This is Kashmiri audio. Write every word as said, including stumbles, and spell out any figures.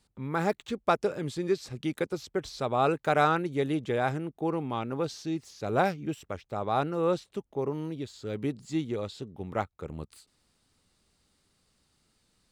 مہک چھِ پتہٕ أمۍ سٕنٛدِس حٔقیٖقتس پٮ۪ٹھ سوال کران ییٚلہِ جیاہَن کوٚر مانوس سۭتۍ صلح یُس پچھتاوان ٲس تہٕ کوٚرُن یہِ ثٲبت زِ یہِ ٲسٕکھ گمراہ کٔرمٕژ۔